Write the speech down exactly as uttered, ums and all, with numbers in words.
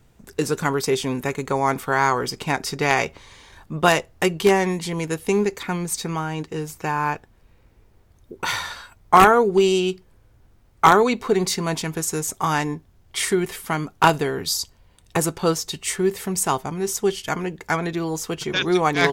is a conversation that could go on for hours. It can't today. But again, Jimmy, the thing that comes to mind is that are we are we putting too much emphasis on truth from others as opposed to truth from self? I'm going to switch. I'm going to I'm going to do a little switcharoo on you.